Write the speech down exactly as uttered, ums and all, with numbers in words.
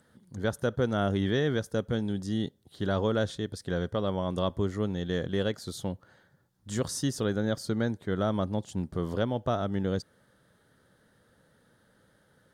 Verstappen est arrivé. Verstappen nous dit qu'il a relâché parce qu'il avait peur d'avoir un drapeau jaune et les, les règles se sont durcies sur les dernières semaines que là, maintenant, tu ne peux vraiment pas améliorer.